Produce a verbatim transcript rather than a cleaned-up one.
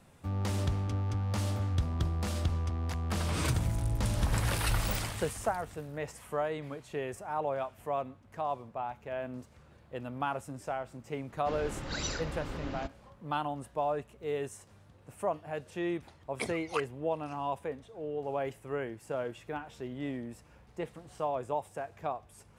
So Saracen Mist frame, which is alloy up front, carbon back end, in the Madison Saracen team colours. Interesting about Manon's bike is the front head tube, obviously, is one and a half inch all the way through, so she can actually use different size offset cups